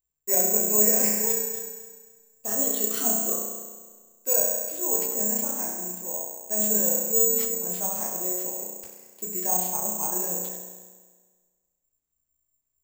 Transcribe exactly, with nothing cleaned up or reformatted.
人更多人，赶紧去探索。对，就是我之前在上海工作，但是又不喜欢上海的那种就比较繁华的那种